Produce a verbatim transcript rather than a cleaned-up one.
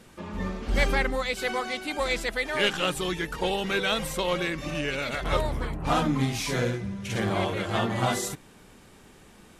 بفرمایش باگتی باعث فنا. یه غذای کاملا سالمیه. همیشه کنار هم هست.